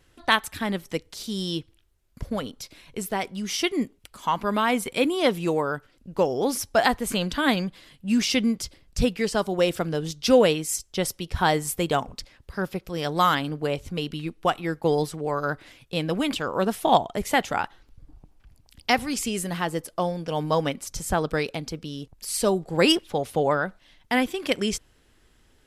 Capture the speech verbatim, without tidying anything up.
That's kind of the key point, is that you shouldn't compromise any of your goals, but at the same time, you shouldn't take yourself away from those joys just because they don't perfectly align with maybe what your goals were in the winter or the fall, et cetera. Every season has its own little moments to celebrate and to be so grateful for. And I think at least